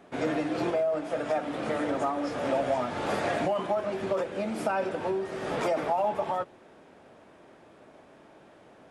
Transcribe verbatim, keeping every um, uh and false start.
Get it in email instead of having to carry it around with it if you don't want. More importantly, if you go to inside of the booth, we have all of the hardware.